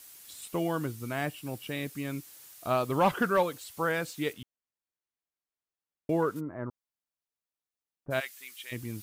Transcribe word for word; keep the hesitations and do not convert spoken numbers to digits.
Storm is the national champion. Uh, the Rock and Roll Express, yet Orton and tag team champions